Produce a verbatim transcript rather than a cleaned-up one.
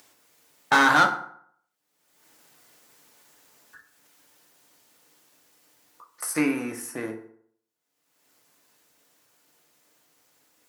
Ajá, sí, sí.